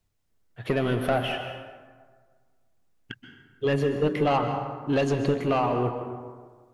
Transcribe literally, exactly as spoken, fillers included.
كده ما ينفعش. لازم تطلع لازم تطلع